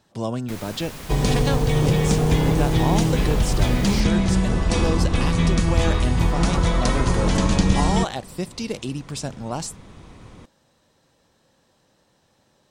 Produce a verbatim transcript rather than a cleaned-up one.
Blowing your budget? Check out Quince. They've got all the good stuff, shirts and pillows, activewear, and fine leather goods, all at fifty to eighty percent less